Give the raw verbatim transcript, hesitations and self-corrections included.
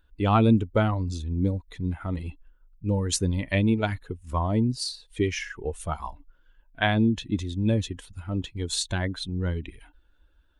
The island abounds in milk and honey, nor is there any lack of vines, fish, or fowl, and it is noted for the hunting of stags and roe deer.